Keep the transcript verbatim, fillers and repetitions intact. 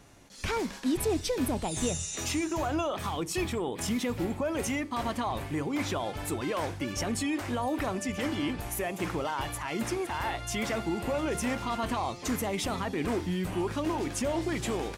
看，一切正在改变。吃喝玩乐好去处，青山湖欢乐街啪啪烫留一手，左右鼎香居老港记甜品，酸甜苦辣才精彩。青山湖欢乐街啪啪烫就在上海北路与国康路交汇处。